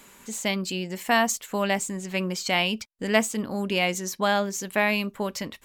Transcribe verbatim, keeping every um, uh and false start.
to send you the first four lessons of English Jade, the lesson audios, as well as the very important